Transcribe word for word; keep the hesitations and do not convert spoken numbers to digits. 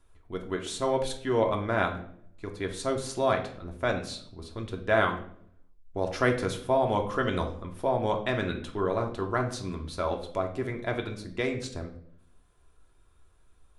with which so obscure a man, guilty of so slight an offence, was hunted down, while traitors far more criminal and far more eminent were allowed to ransom themselves by giving evidence against him.